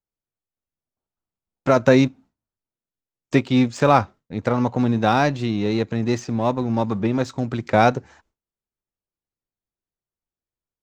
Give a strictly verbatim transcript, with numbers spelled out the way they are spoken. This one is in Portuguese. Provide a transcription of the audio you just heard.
Pra daí ter que, sei lá, entrar numa comunidade e aí aprender esse MOBA, um MOBA bem mais complicado.